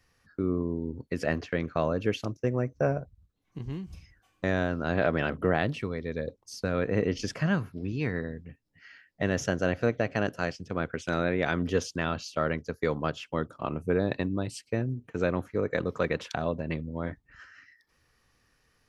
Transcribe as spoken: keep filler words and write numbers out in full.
who is entering college or something like that. Mm-hmm. And I, I mean, I've graduated it, so it, it's just kind of weird in a sense. And I feel like that kind of ties into my personality. I'm just now starting to feel much more confident in my skin because I don't feel like I look like a child anymore.